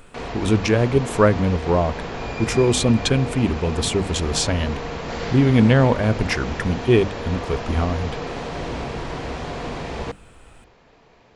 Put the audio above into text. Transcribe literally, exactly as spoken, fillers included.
It was a jagged fragment of rock which rose some ten feet above the surface of the sand, leaving a narrow aperture between it and the cliff behind.